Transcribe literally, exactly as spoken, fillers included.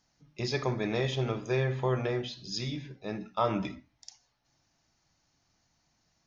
is a combination of their forenames Zeev and Andy.